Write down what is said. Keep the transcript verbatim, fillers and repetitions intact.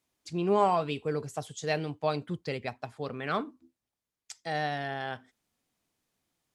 nuovi, quello che sta succedendo un po' in tutte le piattaforme, no? Ehm